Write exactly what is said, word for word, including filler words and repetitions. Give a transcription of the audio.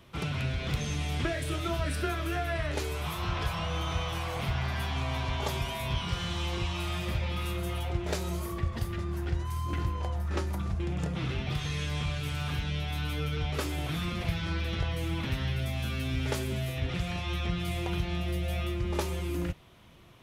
Make some noise, family!